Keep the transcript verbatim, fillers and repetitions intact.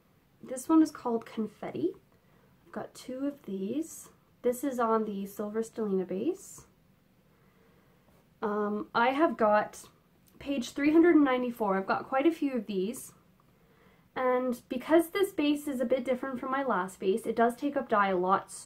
This one is called Confetti. I've got two of these. This is on the Silver Stellina base. Um, I have got page three hundred ninety-four. I've got quite a few of these. And because this base is a bit different from my last base, it does take up dye a lot